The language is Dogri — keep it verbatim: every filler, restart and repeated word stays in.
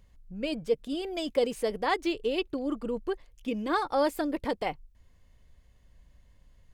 में जकीन नेईं करी सकदा जे एह् टूर ग्रुप किन्ना असंगठत ऐ।